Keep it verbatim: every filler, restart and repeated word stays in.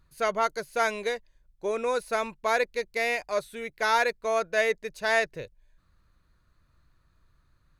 सभक सङ्ग कोनो सम्पर्ककेँ अस्वीकार कऽ दैत छथि।